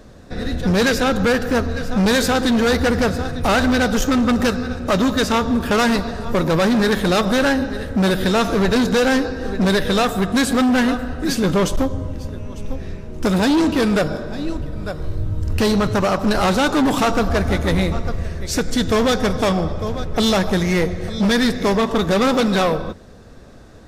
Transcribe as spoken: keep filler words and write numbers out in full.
मेरे साथ बैठकर, मेरे साथ एंजॉय कर कर आज मेरा दुश्मन बनकर अदू के साथ में खड़ा है और गवाही मेरे खिलाफ दे रहा है, मेरे खिलाफ एविडेंस दे रहा है, मेरे खिलाफ विटनेस बन रहा है। इसलिए दोस्तों, तन्हाइयों के अंदर कई मरतबा अपने आज़ा को मुखातब करके कहें, सच्ची तौबा करता हूँ अल्लाह के लिए, मेरी तौबा पर गवाह बन जाओ।